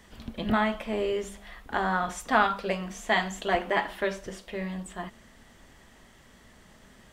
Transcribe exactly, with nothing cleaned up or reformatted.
In my case, a startling sense like that first experience. I